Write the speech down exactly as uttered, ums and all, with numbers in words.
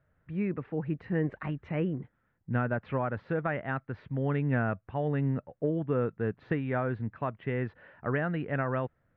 debut before he turns eighteen. No, that's right. A survey out this morning uh, polling all the, the C E Os and club chairs around the N R L.